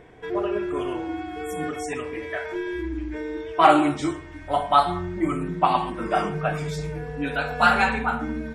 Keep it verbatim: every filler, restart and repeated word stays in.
Ponegoro sumber Senopati. Para munjuk lepat nyun pangapunten karo Kanjeng Gusti. Nyuwun keparengan limat.